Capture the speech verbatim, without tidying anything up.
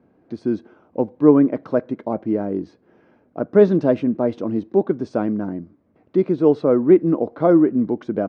practices of brewing eclectic I P As, a presentation based on his book of the same name. Dick has also written or co-written books about